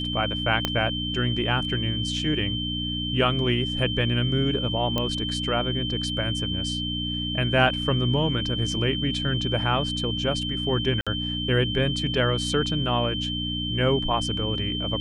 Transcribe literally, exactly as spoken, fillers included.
unnerved by the fact that, during the afternoon's shooting, young Leith had been in a mood of almost extravagant expansiveness, and that from the moment of his late return to the house till just before dinner there had been to Darrow's certain knowledge no possibility of a